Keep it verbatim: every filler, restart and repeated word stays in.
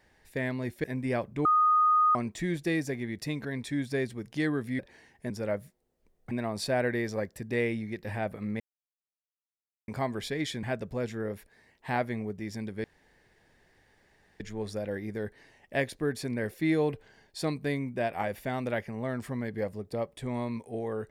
family fit in the outdoor. On Tuesdays, I give you Tinkering Tuesdays with gear review, and that I've, and then on Saturdays, like today, you get to have amazing conversation. Had the pleasure of having with these individuals that are either experts in their field, something that I've found that I can learn from. Maybe I've looked up to them, or